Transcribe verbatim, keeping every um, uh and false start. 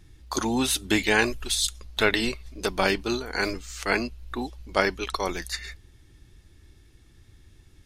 Cruz began to study the Bible and went to Bible college.